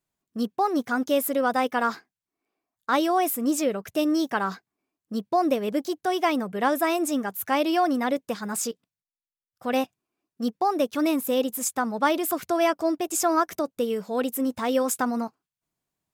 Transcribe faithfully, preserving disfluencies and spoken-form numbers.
日本に関係する話題から、アイオーエスにじゅうろくてんに から日本で WebKit 以外のブラウザエンジンが使えるようになるって話。これ、日本で去年成立したモバイルソフトウェアコンペティションアクトっていう法律に対応したもの。